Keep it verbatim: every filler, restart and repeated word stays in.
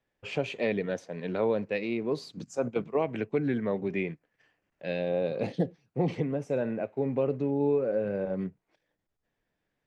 رشاش آلي مثلا، اللي هو انت ايه، بص بتسبب رعب لكل الموجودين. آه، ممكن مثلا اكون برضو آم،